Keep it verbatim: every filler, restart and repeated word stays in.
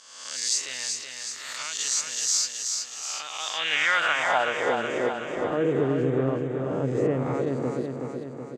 understand consciousness uh, on the neuroscience side of things.